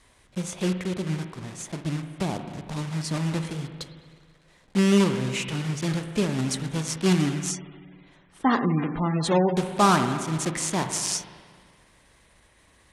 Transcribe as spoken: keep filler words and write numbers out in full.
His hatred of Nicholas had been fed upon his own defeat, nourished on his interference with his schemes, fattened upon his old defiance and success.